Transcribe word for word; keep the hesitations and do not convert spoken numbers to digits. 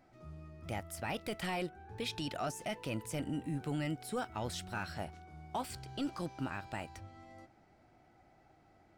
Der zweite Teil besteht aus ergänzenden Übungen zur Aussprache, oft in Gruppenarbeit.